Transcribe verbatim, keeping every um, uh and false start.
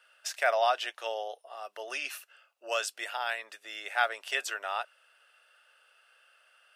eschatological uh, belief was behind the having kids or not.